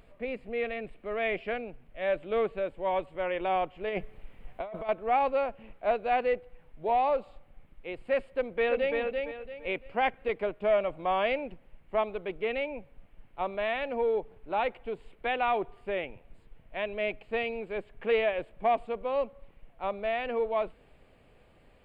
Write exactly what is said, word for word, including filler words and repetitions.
piecemeal inspiration, as Luther's was very largely, uh, but rather uh, that it was a system building, building, a practical turn of mind from the beginning, a man who liked to spell out things and make things as clear as possible, a man who was